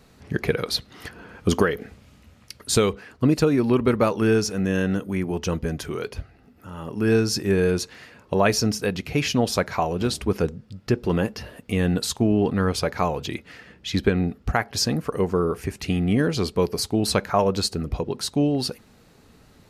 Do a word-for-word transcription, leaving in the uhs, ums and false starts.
your kiddos. It was great. So let me tell you a little bit about Liz, and then we will jump into it. Uh, Liz is a licensed educational psychologist with a diplomate in school neuropsychology. She's been practicing for over fifteen years as both a school psychologist in the public schools